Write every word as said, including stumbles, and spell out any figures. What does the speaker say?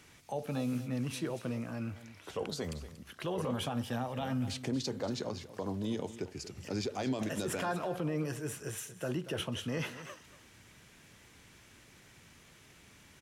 Opening, nee, nicht Ski-Opening, ein... Closing. Closing oder? Wahrscheinlich, ja. Oder ein ich kenne mich da gar nicht aus, ich war noch nie auf der Piste. Also ich einmal mit es einer Band. Es ist kein Opening, es ist, es, da liegt ja schon Schnee.